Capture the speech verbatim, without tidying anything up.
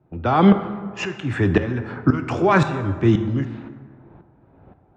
Dame, ce qui fait d'elle le troisième pays musulman.